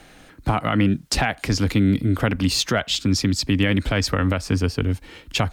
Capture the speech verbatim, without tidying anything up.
I mean, tech is looking incredibly stretched and seems to be the only place where investors are sort of chucking